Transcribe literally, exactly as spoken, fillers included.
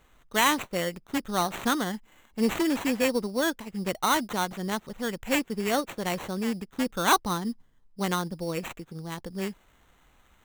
grass-fed to keep her all summer, and as soon as she's able to work I can get odd jobs enough with her to pay for the oats that I shall need to keep her up on," went on the boy, speaking rapidly.